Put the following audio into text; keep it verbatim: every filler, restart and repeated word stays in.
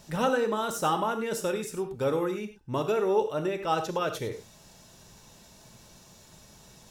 મેઘાલયમાં સામાન્ય સરીસૃપ ગરોળી, મગરો અને કાચબા છે.